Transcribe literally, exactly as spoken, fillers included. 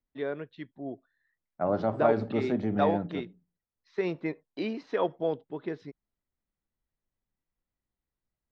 olhando, tipo, Ela já dá faz o ok, dá procedimento. ok. Você entende? Esse é o ponto, porque assim,